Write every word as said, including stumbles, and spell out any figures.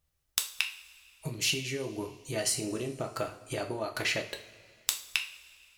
Omushaija ogwo yatsingura empaka yaaba owa kashatu.